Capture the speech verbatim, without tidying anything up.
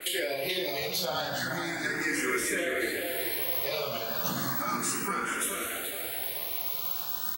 Yeah, here inside that gives you a separate element of suppression.